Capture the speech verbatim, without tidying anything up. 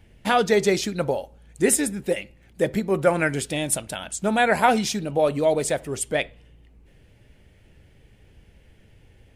how J J's shooting the ball. This is the thing that people don't understand sometimes. No matter how he's shooting the ball, you always have to respect